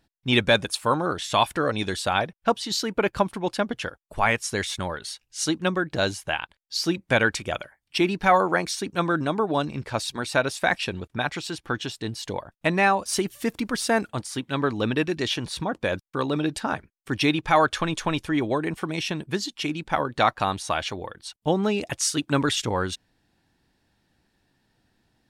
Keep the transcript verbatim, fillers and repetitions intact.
Need a bed that's firmer or softer on either side? Helps you sleep at a comfortable temperature. Quiets their snores. Sleep Number does that. Sleep better together. J D Power ranks Sleep Number number one in customer satisfaction with mattresses purchased in-store. And now, save fifty percent on Sleep Number limited edition smart beds for a limited time. For J D Power twenty twenty-three award information, visit j d power dot com slash awards. Only at Sleep Number stores.